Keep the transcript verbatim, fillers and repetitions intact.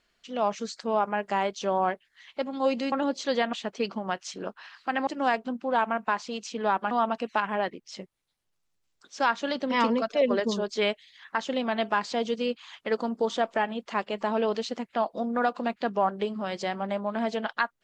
আসলে অসুস্থ, আমার গায়ে জ্বর, এবং ওই দুই মনে হচ্ছিল যেন আমার সাথেই ঘুমাচ্ছিল। মানে মনে হচ্ছিল ও একদম পুরো আমার পাশেই ছিল, আমারও আমাকে পাহারা দিচ্ছে। সো আসলে তুমি হ্যাঁ, ঠিক অনেকটা কথা এরকম। বলেছো যে আসলে মানে বাসায় যদি এরকম পোষা প্রাণী থাকে তাহলে ওদের সাথে একটা অন্যরকম একটা বন্ডিং হয়ে যায়, মানে মনে হয় যেন